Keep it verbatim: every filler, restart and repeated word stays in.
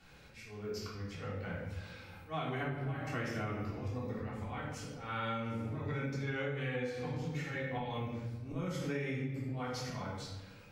I'm sure that's a good joke then. Right, we have white trace down, of course, not the graphite. And what I'm going to do is concentrate on mostly white stripes.